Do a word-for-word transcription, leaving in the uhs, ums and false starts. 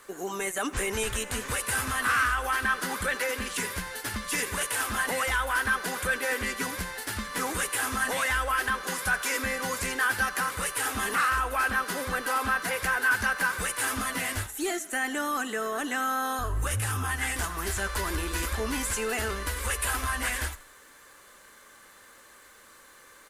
Kumeza mpeni kiti. Weka mani. Ah, wanangu twendeni je. Je. Weka mani. Oya wanangu twendeni juu. Juu. Weka mani. Oya wanangu staki miruzi nataka. Weka mani. Ah, wanangu mwendo wa mateka nataka. Weka maneno. Fiesta lo lo lo. Weka maneno. Mweza koni likumisi wewe. Weka maneno.